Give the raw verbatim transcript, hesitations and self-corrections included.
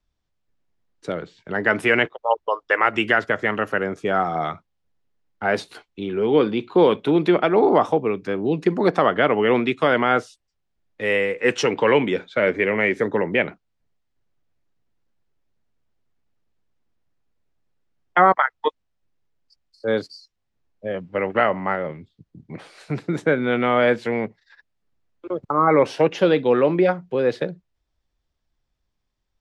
¿sabes? Eran canciones como con temáticas que hacían referencia a, a esto. Y luego el disco tuvo un tiempo, ah, luego bajó, pero tuvo un tiempo que estaba caro, porque era un disco además eh, hecho en Colombia, o sea, es decir, era una edición colombiana. Estaba Macondo, es, eh, pero claro, ma- no, no es un... Se llamaba Los Ocho de Colombia, puede ser.